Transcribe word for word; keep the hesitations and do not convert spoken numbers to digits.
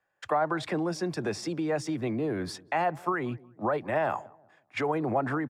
Subscribers can listen to the C B S Evening News ad-free right now. Join Wondery